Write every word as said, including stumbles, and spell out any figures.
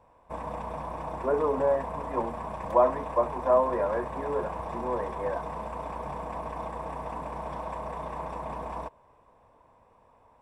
Luego de una discusión, Warwick fue acusado de haber sido el asesino de Hedda.